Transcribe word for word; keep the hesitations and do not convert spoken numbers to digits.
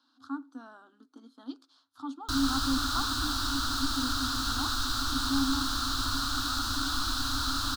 emprunte euh, le téléphérique. Franchement, je ne me rappelle pas si j'ai fait ce téléphérique-là.